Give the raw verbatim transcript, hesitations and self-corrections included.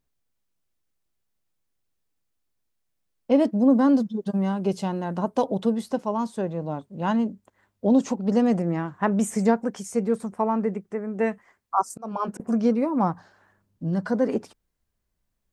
Evet, bunu ben de duydum ya geçenlerde. Hatta otobüste falan söylüyorlar. Yani onu çok bilemedim ya. Hem bir sıcaklık hissediyorsun falan dediklerinde aslında mantıklı geliyor ama ne kadar etkili.